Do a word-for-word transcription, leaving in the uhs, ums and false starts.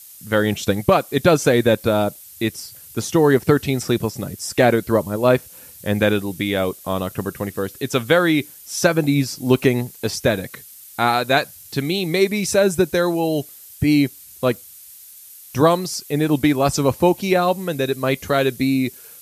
very interesting. But it does say that uh, it's the story of thirteen sleepless nights scattered throughout my life, and that it'll be out on October twenty-first. It's a very seventies-looking aesthetic. Uh, that, to me, maybe says that there will be, like, drums, and it'll be less of a folky album, and that it might try to be